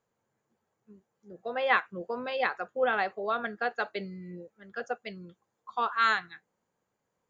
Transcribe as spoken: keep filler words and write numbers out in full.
หนูก็ไม่อยากหนูก็ไม่อยากจะพูดอะไรเพราะว่ามันก็จะเป็นมันก็จะเป็นข้ออ้างอะ